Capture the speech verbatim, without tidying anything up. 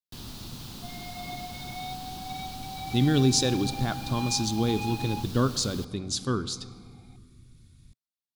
They merely said it was Pap Thomas's way of looking at the dark side of things first.